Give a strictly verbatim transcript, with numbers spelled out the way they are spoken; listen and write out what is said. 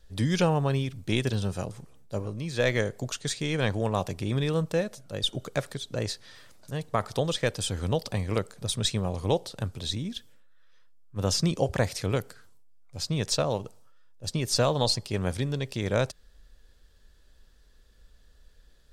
duurzame manier beter in zijn vel voelen. Dat wil niet zeggen koekjes geven en gewoon laten gamen de hele tijd. Dat is ook even... Dat is, nee, ik maak het onderscheid tussen genot en geluk. Dat is misschien wel genot en plezier, maar dat is niet oprecht geluk. Dat is niet hetzelfde. Dat is niet hetzelfde als een keer met vrienden een keer uit